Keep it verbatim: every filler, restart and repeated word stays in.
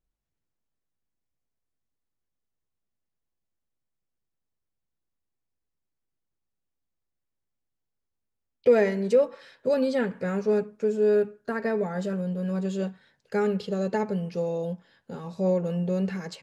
对，你就如果你想，比方说就是大概玩一下伦敦的话，就是刚刚你提到的大本钟，然后伦敦塔桥。